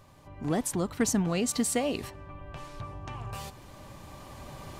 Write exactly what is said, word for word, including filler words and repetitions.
Let's look for some ways to save.